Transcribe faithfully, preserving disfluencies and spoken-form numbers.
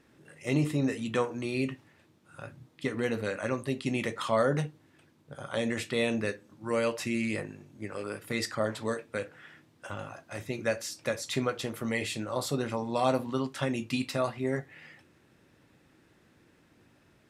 anything that you don't need, uh, get rid of it. I don't think you need a card. Uh, I understand that royalty and you know the face cards work, but uh, I think that's that's too much information. Also, there's a lot of little tiny detail here.